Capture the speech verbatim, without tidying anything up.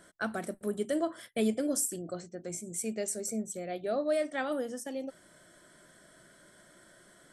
Aparte, pues yo tengo, mira, yo tengo cinco, si te estoy, sin- si te soy sincera. Yo voy al trabajo y estoy saliendo